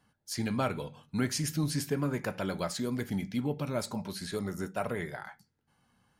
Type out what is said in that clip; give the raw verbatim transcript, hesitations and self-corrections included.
Sin embargo, no existe un sistema de catalogación definitivo para las composiciones de Tárrega.